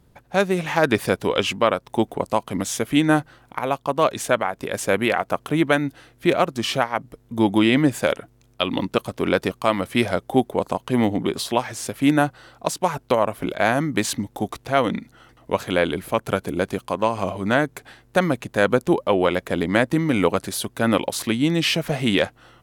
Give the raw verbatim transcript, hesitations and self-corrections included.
هذه الحادثة أجبرت كوك وطاقم السفينة على قضاء سبعة أسابيع تقريبا في أرض شعب غوغويميثر. المنطقة التي قام فيها كوك وطاقمه بإصلاح السفينة أصبحت تعرف الآن باسم كوك تاون، وخلال الفترة التي قضاها هناك تم كتابة أول كلمات من لغة السكان الأصليين الشفهية،